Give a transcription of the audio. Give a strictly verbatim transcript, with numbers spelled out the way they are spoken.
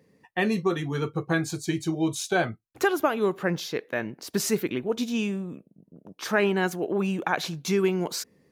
anybody with a propensity towards STEM. Tell us about your apprenticeship then, specifically. What did you train as? What were you actually doing? What's